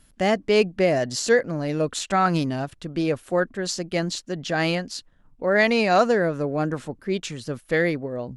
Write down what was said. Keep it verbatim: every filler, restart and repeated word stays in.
That big bed certainly looks strong enough to be a fortress against the giants or any other of the wonderful creatures of Fairy World.